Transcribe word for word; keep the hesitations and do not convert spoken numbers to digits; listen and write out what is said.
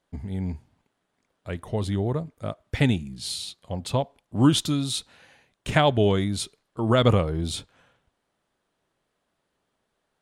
in a quasi-order. Uh, Pennies on top. Roosters, Cowboys, Rabbitohs,